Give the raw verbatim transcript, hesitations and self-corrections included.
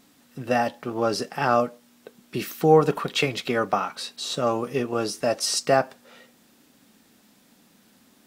that was out before the quick change gearbox. So it was that step